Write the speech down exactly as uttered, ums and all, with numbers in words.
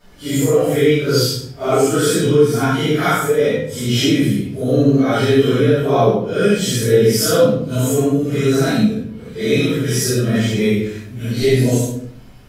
que foram feitas para os torcedores naquele café que tive com a diretoria atual antes da eleição não foram cumpridas ainda. Eu entendo que precisa do match day, do que eles vão